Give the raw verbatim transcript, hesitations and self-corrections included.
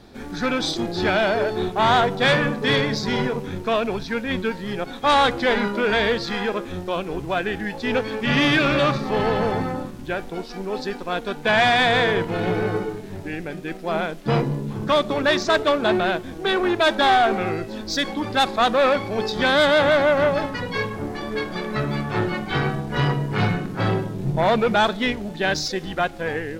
Je le soutiens, ah quel désir, quand nos yeux les devinent, ah quel plaisir, quand nos doigts les lutinent, ils le font, bientôt sous nos étreintes des mots, et même des pointes, quand on les a dans la main, mais oui madame, c'est toute la femme qu'on tient. Homme marié ou bien célibataire,